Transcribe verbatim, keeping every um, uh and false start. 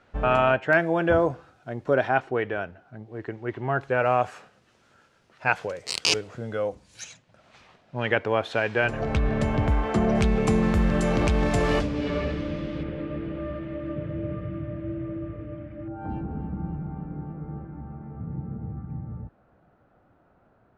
Uh, triangle window, I can put a halfway done. We can, we can mark that off halfway. So we can go, only got the left side done.